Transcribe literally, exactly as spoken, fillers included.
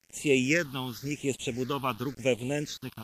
Jedną z nich jest przebudowa dróg wewnętrznych,